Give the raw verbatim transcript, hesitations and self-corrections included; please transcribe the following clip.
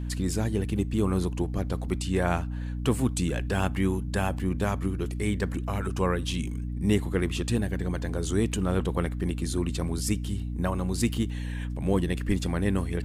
msikilizaji, lakini pia unaweza kutupata kupitia tovuti ya w w w dot a w r dot org. Ni kukaribisha tena katika matangazo yetu, na leo tutakuwa na kipindi kizuri cha muziki na wanamuziki pamoja na kipindi cha maneno